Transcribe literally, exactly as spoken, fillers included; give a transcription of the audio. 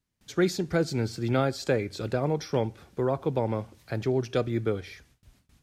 Recent presidents of the United States are Donald Trump, Barack Obama, and George W. Bush.